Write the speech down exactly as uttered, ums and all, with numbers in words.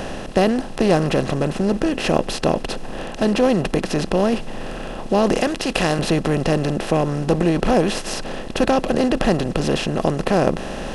Then the young gentleman from the boot shop stopped, and joined Biggs's boy, while the empty can superintendent from the Blue Posts took up an independent position on the curb.